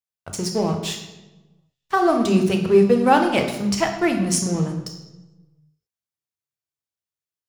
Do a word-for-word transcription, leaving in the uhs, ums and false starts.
At his watch. How long do you think we have been running it from Tetbury, Miss Morland?